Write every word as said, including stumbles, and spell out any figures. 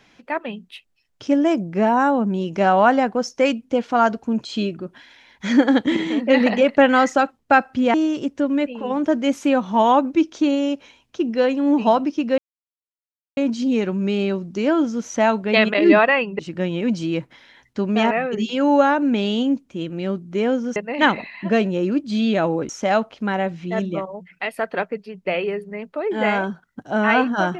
Basicamente. Que legal, amiga. Olha, gostei de ter falado contigo. Eu liguei para nós só papiar e, e tu me Sim, conta desse hobby que, que ganha um sim. hobby que ganha dinheiro. Meu Deus do céu, Que é ganhei o melhor ainda, dia, ganhei o dia. Tu me né, hoje, abriu a mente, meu Deus do céu. né? Não, ganhei o dia hoje. Céu, que É maravilha. bom essa troca de ideias, né? Pois é. Ah, Aí, quando aham.